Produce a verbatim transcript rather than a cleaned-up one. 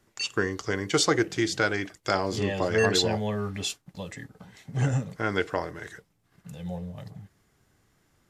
screen cleaning, just like a T-Stat eight thousand yeah, by very Honeywell. Similar, just a lot cheaper. And they probably make it. They more than likely.